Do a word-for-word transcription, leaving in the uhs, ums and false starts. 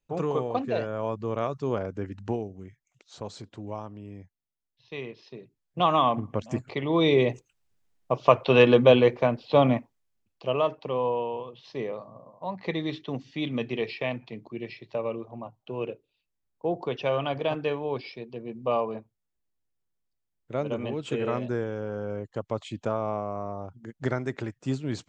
Un Comunque, altro quando che è? ho adorato è David Bowie. Non so se tu ami Sì, sì. No, in no, particolare. anche lui ha fatto delle belle canzoni. Tra l'altro, sì, ho ho anche rivisto un film di recente in cui recitava lui come attore. Comunque c'aveva una grande voce, David Bowie, Grande voce, veramente. grande capacità, g- grande eclettismo